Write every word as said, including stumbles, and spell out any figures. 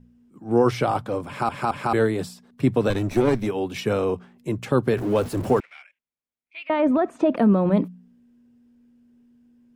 Rorschach of how, how, how various people that enjoyed the old show interpret what's important about it. Hey guys, let's take a moment